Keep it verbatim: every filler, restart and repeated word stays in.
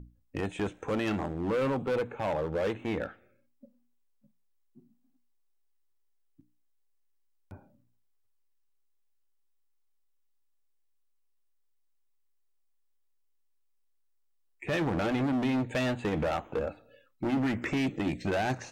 It's just putting in a little bit of color right here. Okay, we're not even being fancy about this. We repeat the exact